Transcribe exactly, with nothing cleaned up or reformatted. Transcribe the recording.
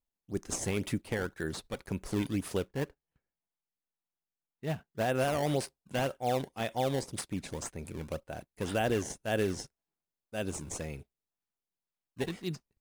with the same two characters, but completely flipped it. Yeah, that that almost that al- I almost am speechless thinking about that because that is that is that is insane. It, it,